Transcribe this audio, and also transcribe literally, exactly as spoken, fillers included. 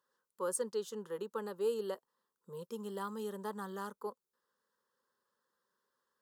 Presentation ready பண்ணவே இல்ல. Meeting இல்லாம இருந்தா நல்லா இருக்கும்.